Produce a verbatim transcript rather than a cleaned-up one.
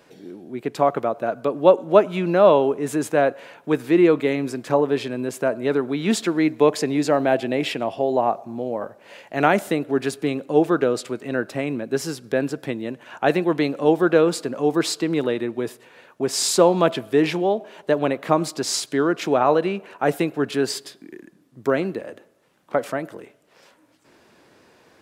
we could talk about that. But what, what you know is, is that with video games and television and this, that, and the other, we used to read books and use our imagination a whole lot more. And I think we're just being overdosed with entertainment. This is Ben's opinion. I think we're being overdosed and overstimulated with, with so much visual that when it comes to spirituality, I think we're just brain dead, quite frankly.